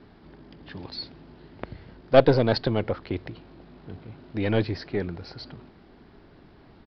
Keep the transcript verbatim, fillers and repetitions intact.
joules. That is an estimate of K T, okay, the energy scale in the system.